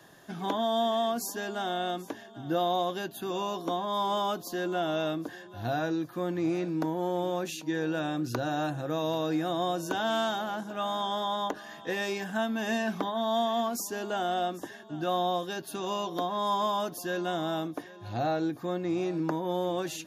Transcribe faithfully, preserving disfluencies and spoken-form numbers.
حاصلم داغ تو قاتلم، حل کنین مشکلم زهرا یا زهرا. ای همه حاصلم داغ تو قاتلم، حل کنین مشکلم